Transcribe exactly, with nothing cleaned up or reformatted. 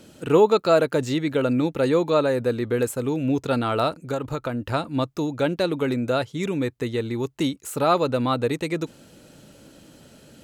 ರೋಗಕಾರಕ ಜೀವಿಗಳನ್ನು ಪ್ರಯೋಗಾಲಯದಲ್ಲಿ ಬೆಳೆಸಲು ಮೂತ್ರನಾಳ, ಗರ್ಭಕಂಠ ಮತ್ತು ಗಂಟಲುಗಳಿಂದ ಹೀರುಮೆತ್ತೆಯಲ್ಲಿ ಒತ್ತಿ ಸ್ರಾವದ ಮಾದರಿ ತೆಗೆದುಕೊಳ್ಳಲಾಗುತ್ತದೆ.